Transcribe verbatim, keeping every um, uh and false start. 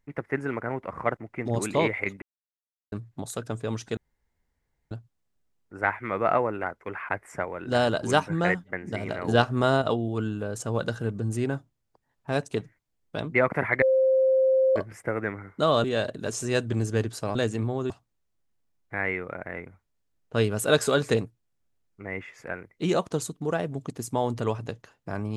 انت بتنزل مكان واتاخرت ممكن تقول ايه مواصلات. حجه؟ المواصلات كان فيها مشكلة. زحمه بقى، ولا هتقول حادثه، ولا لا لا هتقول دخلت زحمة، لا لا بنزينه و... زحمة، أو السواق داخل البنزينة، حاجات كده. فاهم. دي اكتر حاجه بنستخدمها. لا هي الأساسيات بالنسبة لي بصراحة لازم هو دي. ايوه ايوه. طيب هسألك سؤال تاني. ماشي اسالني. إيه أكتر صوت مرعب ممكن تسمعه وأنت لوحدك يعني؟